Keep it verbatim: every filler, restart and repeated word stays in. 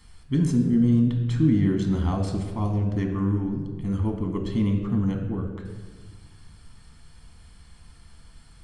Vincent remained two years in the house of Father de Bérulle in the hope of obtaining permanent work.